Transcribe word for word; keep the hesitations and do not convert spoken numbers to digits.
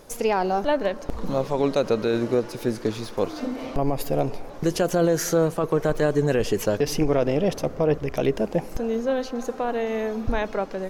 La drept. La facultatea de educație fizică și sport. La masterand. De ce ați ales facultatea din Reșița? E singura din Reșița, pare de calitate. Sunt din zonă și mi se pare mai aproape de